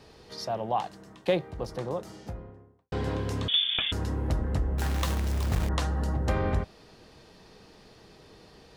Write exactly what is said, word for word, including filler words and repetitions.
said a lot. Okay, let's take a look.